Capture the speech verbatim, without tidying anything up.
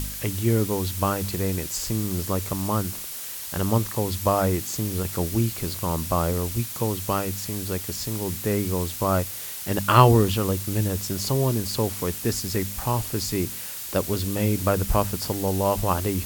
A year goes by today and it seems like a month, and a month goes by, it seems like a week has gone by, or a week goes by, it seems like a single day goes by, and hours are like minutes, and so on and so forth. This is a prophecy that was made by the Prophet sallallahu alaihi